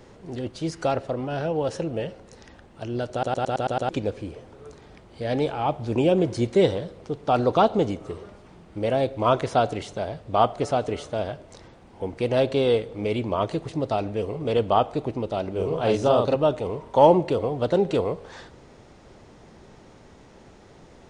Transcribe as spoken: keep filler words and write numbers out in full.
जो चीज़ कार फरमा है वो असल में अल्लाह ताला की नफ़ी है। यानी आप दुनिया में जीते हैं तो ताल्लुकात में जीते हैं। मेरा एक माँ के साथ रिश्ता है, बाप के साथ रिश्ता है। मुमकिन है कि मेरी माँ के कुछ मुतालबे हों, मेरे बाप के कुछ मुतालबे हों, अज़ा अक़रबा के हों, कौम के हों, वतन के हों,